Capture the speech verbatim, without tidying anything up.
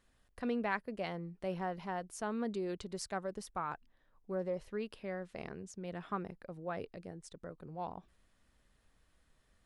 Coming back again, they had had some ado to discover the spot where their three caravans made a hummock of white against a broken wall.